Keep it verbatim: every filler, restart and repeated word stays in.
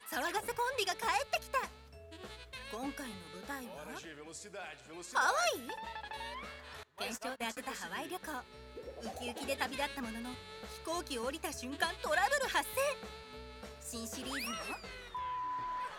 騒がせコンビが帰ってきた。今回の舞台はハワイ。検証で当てたハワイ旅行。ウキウキで旅立ったものの、飛行機を降りた瞬間トラブル発生。新シリーズの